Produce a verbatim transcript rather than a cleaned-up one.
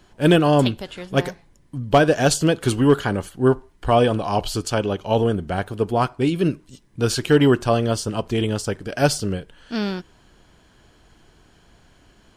And then, um, take pictures like, there. By the estimate, because we were kind of, we we're probably on the opposite side, like all the way in the back of the block. They even, the security were telling us and updating us, like the estimate. Mm.